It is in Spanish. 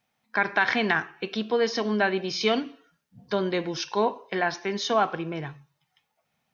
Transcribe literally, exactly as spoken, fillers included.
Cartagena, equipo de Segunda División donde buscó el ascenso a Primera.